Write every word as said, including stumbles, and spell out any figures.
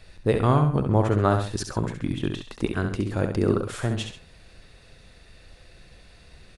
They are what modern life has contributed to the antique ideal of friendship.